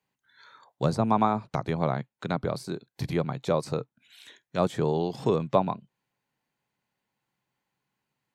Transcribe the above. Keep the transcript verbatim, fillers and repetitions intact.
晚上妈妈打电话来，跟他表示弟弟要买轿车，要求慧文帮忙。